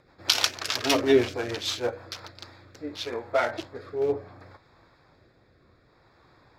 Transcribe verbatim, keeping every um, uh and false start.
I've not used these uh, heat seal bags before.